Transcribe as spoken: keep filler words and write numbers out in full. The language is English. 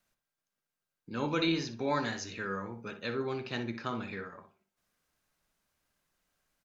Nobody is born as a hero, but everyone can become a hero.